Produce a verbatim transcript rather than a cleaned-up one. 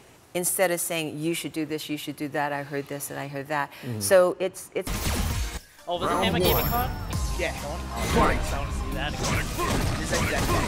instead of saying, you should do this, you should do that, I heard this and I heard that. Mm-hmm. So it's... it's oh, was it him a gaming card? Yeah. I want to see that again.